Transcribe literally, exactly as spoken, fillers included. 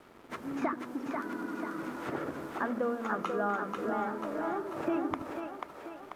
I'm doing my vlog, man.